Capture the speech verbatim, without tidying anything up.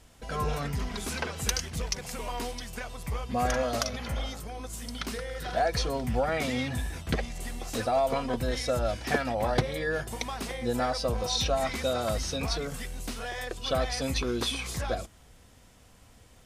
Going. My uh, actual brain is all under this uh, panel right here. Then also the shock uh, sensor. Shock sensor is about